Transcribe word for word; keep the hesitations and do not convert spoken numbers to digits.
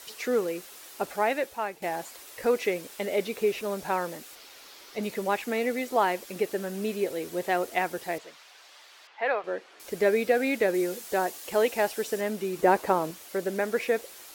Truly, a private podcast, coaching, and educational empowerment. And you can watch my interviews live and get them immediately without advertising. Head over to w w w dot kelly casperson m d dot com for the membership